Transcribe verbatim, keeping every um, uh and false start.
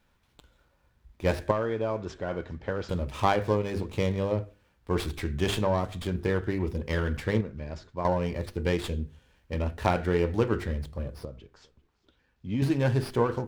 Gaspari et al. Describe a comparison of high-flow nasal cannula versus traditional oxygen therapy with an air entrainment mask following extubation in a cadre of liver transplant subjects. Using a historical